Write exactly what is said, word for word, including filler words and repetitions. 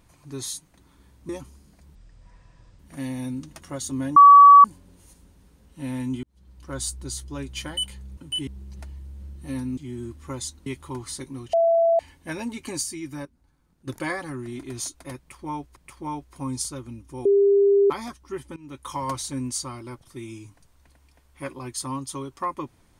this here and press the menu, and you press display check and you press vehicle signal check. And then you can see that the battery is at twelve point seven volts. I have driven the car since I left the headlights on, so it probably